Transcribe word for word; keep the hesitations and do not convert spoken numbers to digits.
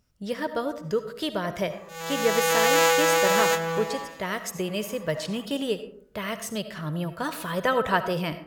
यह बहुत दुख की बात है कि व्यवसायी किस तरह उचित टैक्स देने से बचने के लिए टैक्स में खामियों का फायदा उठाते हैं।